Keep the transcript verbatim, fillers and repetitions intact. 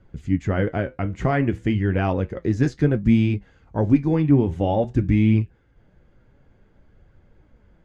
the future. I, I, I'm trying to figure it out. Like, is this going to be, are we going to evolve to be